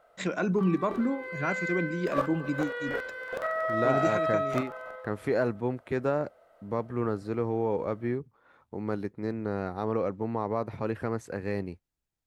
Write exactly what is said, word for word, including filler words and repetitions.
اخر البوم لبابلو مش عارف تقريبا ليه البوم جديد ولا دي لا، حاجه كان تانية؟ في كان في ألبوم كده بابلو نزله هو وابيو. هما الاتنين آه، عملوا ألبوم مع بعض حوالي خمس اغاني.